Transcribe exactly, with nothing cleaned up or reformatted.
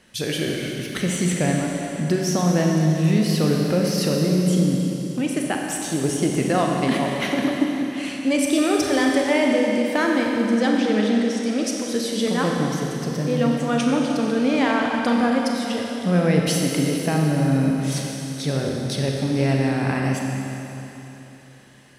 Je, je, je précise quand même, deux cent vingt mille vues sur le post sur LinkedIn. Oui, c'est ça. Ce qui aussi est énorme. Mais, mais ce qui montre l'intérêt des, des femmes et des hommes, j'imagine que c'était mixte pour ce sujet-là. Complètement, c'était totalement. Et l'encouragement qu'ils t'ont donné à, à t'emparer de ce sujet. Oui, oui, et puis c'était des femmes euh, qui, euh, qui répondaient à la, à la